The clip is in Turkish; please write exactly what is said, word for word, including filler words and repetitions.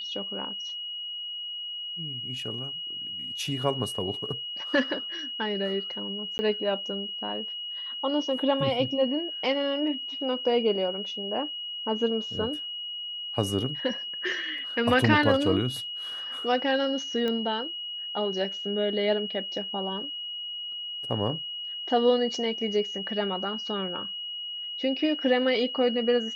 Çok rahat. İyi, İnşallah çiğ kalmaz tavuk. Hayır hayır kalmaz. Sürekli yaptığım bir tarif. Ondan sonra kremayı ekledin. En önemli püf noktaya geliyorum şimdi. Hazır mısın? Evet. Hazırım. Atomu Makarnanın parçalıyoruz. makarnanın suyundan alacaksın. Böyle yarım kepçe falan. Tamam. Tavuğun içine ekleyeceksin kremadan sonra. Çünkü kremayı ilk koyduğunda biraz